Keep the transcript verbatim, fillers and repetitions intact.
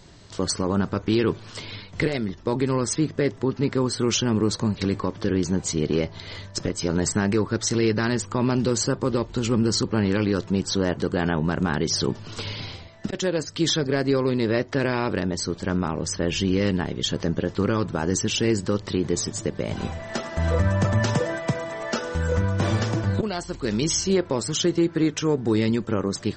Proslava na papiru. Kremlj, poginulo svih pet putnika u srušenom ruskom helikopteru iznad Sirije. Specijalne snage uhapsile jedanaest komandosa pod optužbom da su planirali otmicu Erdogana u Marmarisu. Večeras kiša gradi olujni vetar, a vreme sutra malo svežije, najviša temperatura od dvadeset šest do trideset stepeni. U nastavku emisije poslušajte i priču o bujanju proruskih